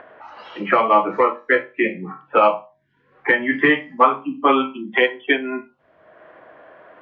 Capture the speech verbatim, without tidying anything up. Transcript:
Inshallah, the first question, uh, can you take multiple intentions